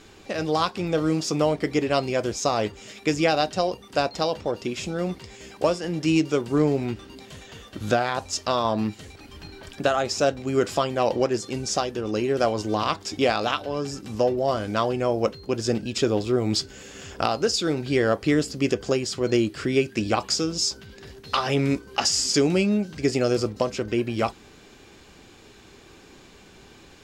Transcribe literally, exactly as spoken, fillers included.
and locking the room so no one could get it on the other side. Because yeah, that tel that teleportation room was indeed the room that um that I said we would find out what is inside there later that was locked. Yeah, that was the one. Now we know what what is in each of those rooms. Uh, this room here appears to be the place where they create the Yuxes. I'm assuming, because you know there's a bunch of baby Yux.